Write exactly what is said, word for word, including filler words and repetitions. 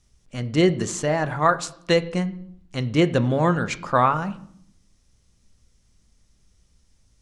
And did the sad hearts thicken, and did the mourners cry?